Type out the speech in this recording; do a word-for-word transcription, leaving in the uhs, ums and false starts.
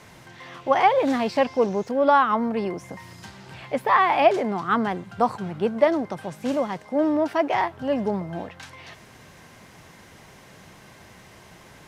وقال إن هيشاركوا البطولة عمرو يوسف. السقا قال إنه عمل ضخم جدا وتفاصيله هتكون مفاجأة للجمهور.